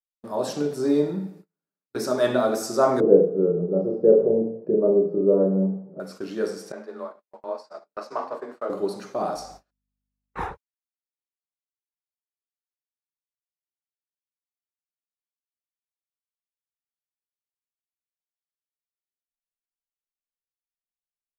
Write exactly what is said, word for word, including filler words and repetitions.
Ausschnitt sehen, bis am Ende alles zusammengesetzt wird. Und das ist der Punkt, den man sozusagen als Regieassistent den Leuten voraus hat. Das macht auf jeden Fall großen Spaß.